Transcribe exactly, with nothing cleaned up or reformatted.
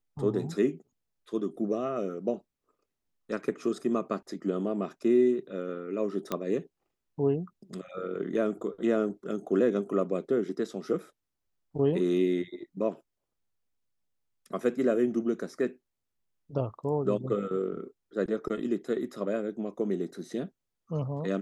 trop Mhm. d'intrigues, trop de coups bas. Euh, bon, il y a quelque chose qui m'a particulièrement marqué euh, là où je travaillais. Oui, Euh, Il y a, un, co- il y a un, un collègue, un collaborateur, j'étais son chef. oui, Et bon, en fait, il avait une double casquette. d'accord, je Donc, vois. euh, c'est-à-dire qu'il était, il travaillait avec moi comme électricien. Mhm. Et en